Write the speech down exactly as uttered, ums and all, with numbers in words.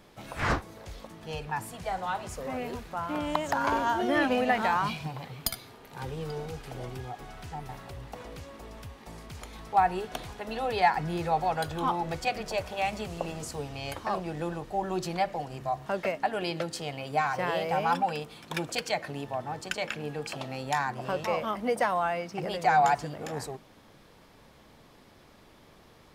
ကဲဒီမှာစီတန်သွားပြီဆိုတော့လေပါစားနဲ့မွေးလိုက်တာဒါလေးကိုဒီလိုလေးတော့စမ်းတာဟွာလေသမီးတို့တွေကအနေတော်ပေါ့နော်ဒီလိုမကြက်တစ်ချက်ခရမ်းချင်းလေးလေးဆိုရင်လည်းအဲ့လိုမျိုးလိုလိုကိုလိုချင်တဲ့ပုံလေးပေါ့ဟုတ်ကဲ့အဲ့လိုလေးလုပ်ချင်လည်းရတယ်ဒါမှမဟုတ်ရင်ဒီလိုကြက်ကြက်ကလေးပေါ့နော်ကြက်ကြက်ကလေးလုပ်ချင်လည်းရတယ်ဟုတ်ကဲ့နှစ်ကြွားရည်ဒီနှစ်ကြွားရည်ဒီလိုဆို